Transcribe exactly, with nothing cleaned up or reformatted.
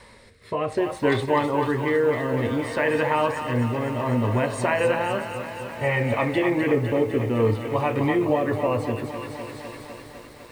faucets. There's one over here on the east side of the house and one on the west side of the house. And I'm getting rid of both of those. We'll have a new water faucet